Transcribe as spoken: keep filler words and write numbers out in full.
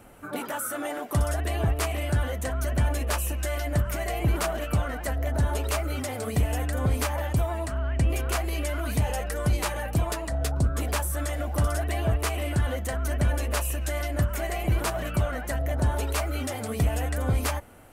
ਨੀ ਦੱਸ ਮੈਨੂੰ ਕੌਣ ਬਿਲਾ ਤੇਰੇ ਨਾਲ ਜੱਜਦਾ ਨੀ ਦੱਸ ਤੇਰੇ ਨਖਰੇ ਨੀ ਹੋਰ ਕੌਣ ਚੱਕਦਾ ਨੀ ਕਹਿੰਦੀ ਮੈਨੂੰ ਯਾਰਾ ਤੂੰ ਯਾਰਾ ਤੂੰ ਨੀ ਕਹਿੰਦੀ ਮੈਨੂੰ ਯਾਰਾ ਤੂੰ ਯਾਰਾ ਤੂੰ ਨੀ ਦੱਸ ਮੈਨੂੰ ਕੌਣ ਬਿਲਾ ਤੇਰੇ ਨਾਲ ਜੱਜਦਾ ਨੀ ਦੱਸ ਤੇਰੇ ਨਖਰੇ ਨੀ ਹੋਰ ਕੌਣ ਚੱਕਦਾ ਨੀ ਕਹਿੰਦੀ ਮੈਨੂੰ ਯਾਰਾ ਤੂੰ ਯਾਰਾ